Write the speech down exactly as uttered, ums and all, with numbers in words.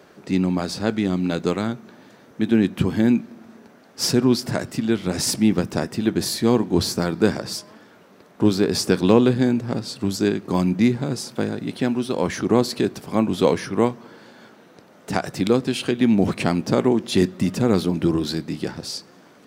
دین و مذهبی هم ندارن. میدونید تو هند سه روز تعطیل رسمی و تعطیل بسیار گسترده هست. روز استقلال هند هست، روز گاندی هست و یکی هم روز عاشوراست که اتفاقا روز عاشورا تعطیلاتش خیلی محکمتر و جدیتر از اون دو روز دیگه هست.